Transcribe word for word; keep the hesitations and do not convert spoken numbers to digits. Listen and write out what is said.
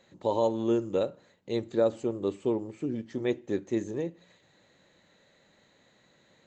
pahalılığın da enflasyonun da sorumlusu hükümettir tezini